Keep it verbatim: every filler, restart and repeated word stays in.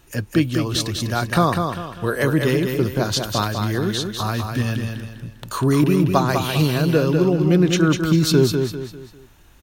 at big yellow sticky dot com, where every day for the past five years I've been creating by hand a little miniature piece of